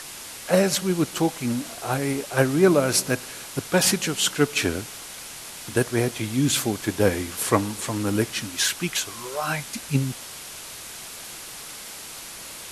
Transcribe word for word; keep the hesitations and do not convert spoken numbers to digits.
as we were talking, I, I realized that the passage of Scripture that we had to use for today from, from the lectionary speaks right in